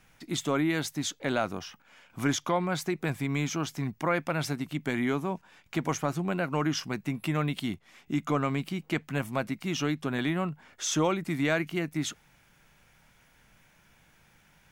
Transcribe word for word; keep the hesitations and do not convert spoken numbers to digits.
Ιστορίας της Ελλάδος. Βρισκόμαστε, υπενθυμίζω, στην προεπαναστατική περίοδο και προσπαθούμε να γνωρίσουμε την κοινωνική, οικονομική και πνευματική ζωή των Ελλήνων σε όλη τη διάρκεια της